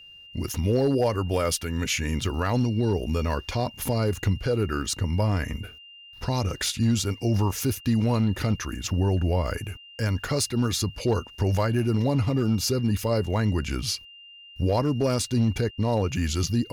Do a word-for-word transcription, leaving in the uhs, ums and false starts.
With more water blasting machines around the world than our top five competitors combined, products used in over fifty-one countries worldwide, and customer support provided in one hundred seventy-five languages, Water Blasting Technologies is the